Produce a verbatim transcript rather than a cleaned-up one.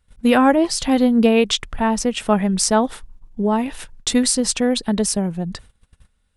The artist had engaged passage for himself, wife, two sisters, and a servant.